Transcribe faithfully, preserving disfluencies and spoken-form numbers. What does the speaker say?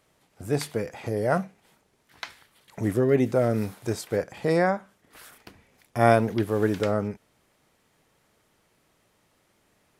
this bit here. We've already done this bit here, and we've already done